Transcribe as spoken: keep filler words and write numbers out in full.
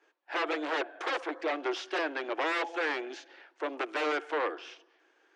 having had perfect understanding of all things from the very first.